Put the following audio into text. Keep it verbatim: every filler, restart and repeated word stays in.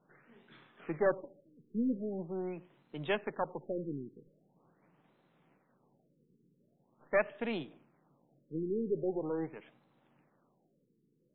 to get huge injury in just a couple centimeters. Step three, we need a bigger laser.